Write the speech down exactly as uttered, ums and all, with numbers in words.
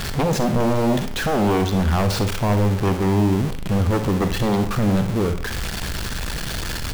Pleasant remained two years in the house of Father Bourburu in the hope of obtaining permanent work.